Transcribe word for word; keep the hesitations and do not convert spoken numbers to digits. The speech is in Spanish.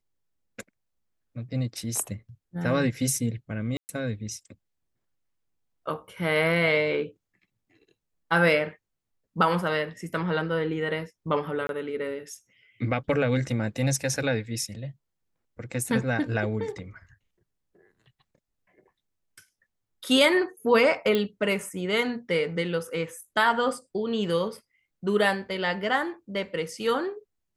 No tiene chiste. Estaba Ah, difícil, para mí estaba difícil. ok. A ver, vamos a ver, si estamos hablando de líderes, vamos a hablar de líderes. Va por la última, tienes que hacerla difícil, ¿eh? Porque esta es la, la última. ¿Quién fue el presidente de los Estados Unidos durante la Gran Depresión